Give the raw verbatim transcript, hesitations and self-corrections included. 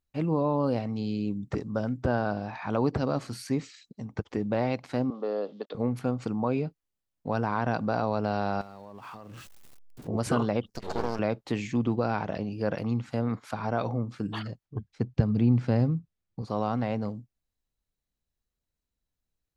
حلو اه، يعني بتبقى انت حلاوتها بقى في الصيف، انت بتبقى قاعد فاهم، ب- بتعوم فاهم في المية، ولا عرق بقى ولا ولا حر. ومثلا بالظبط. لعبت كورة ولعبت الجودو بقى، عرقانين غرقانين فاهم في عرقهم في ال... في التمرين فاهم، وطلعان عينهم.